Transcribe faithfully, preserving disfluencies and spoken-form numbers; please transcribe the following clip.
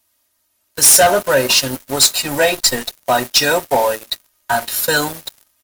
The celebration was curated by Joe Boyd and filmed